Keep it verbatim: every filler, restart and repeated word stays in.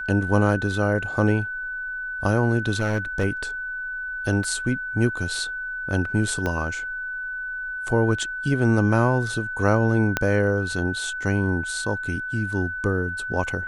and when I desired honey, I only desired bait, and sweet mucus and mucilage, for which even the mouths of growling bears and strange sulky evil birds water.